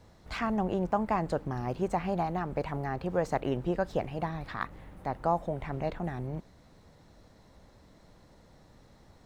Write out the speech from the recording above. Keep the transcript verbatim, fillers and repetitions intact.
ถ้าน้องอิงต้องการจดหมายที่จะให้แนะนำไปทำงานที่บริษัทอื่นพี่ก็เขียนให้ได้ค่ะแต่ก็คงทำได้เท่านั้น